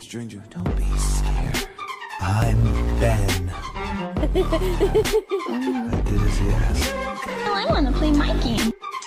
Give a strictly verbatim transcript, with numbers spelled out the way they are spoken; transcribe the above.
Stranger, don't be scared. I'm Ben. That is yes. Oh, I want to play my game.